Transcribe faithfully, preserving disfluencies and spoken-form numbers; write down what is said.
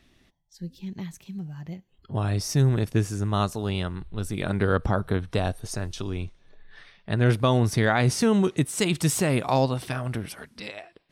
So we can't ask him about it. Well, I assume if this is a mausoleum, was he under a park of death, essentially? And there's bones here. I assume it's safe to say all the founders are dead.